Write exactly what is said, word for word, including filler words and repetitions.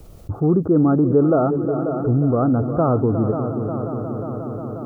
ಹೂಡಿಕೆ ಮಾಡಿದ್ದೆಲ್ಲ ತುಂಬ ನಷ್ಟ ಆಗೋಗಿದೆ.